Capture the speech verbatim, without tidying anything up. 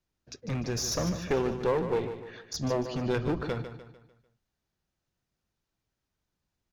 in the sun-filled doorway, smoking the hookah.